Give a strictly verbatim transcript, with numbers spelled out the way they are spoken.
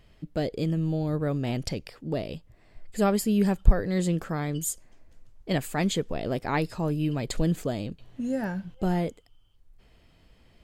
but in a more romantic way. Because obviously you have partners in crimes in a friendship way. Like, I call you my twin flame. Yeah. But